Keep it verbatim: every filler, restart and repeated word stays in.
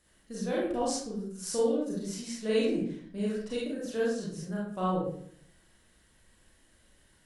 It is very possible that the soul of the deceased lady may have taken its residence in that vowel.